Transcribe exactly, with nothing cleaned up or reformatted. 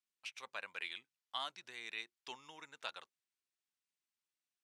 രാഷ്ട്ര പരമ്പരയിൽ ആതിഥേയരെ തൊണ്ണൂറിന് തകർത്തു.